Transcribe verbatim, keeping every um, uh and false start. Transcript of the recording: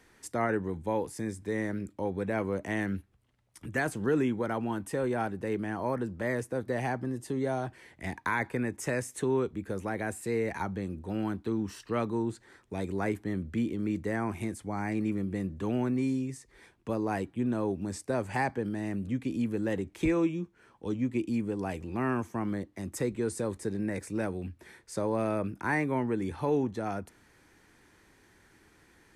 started revolt since then or whatever. And that's really what I want to tell y'all today, man. All this bad stuff that happened to y'all, and I can attest to it because, like I said, I've been going through struggles. Like, life been beating me down, hence why I ain't even been doing these. But, like, you know, when stuff happen, man, you can either let it kill you or you can either, like, learn from it and take yourself to the next level. So um, I ain't going to really hold y'all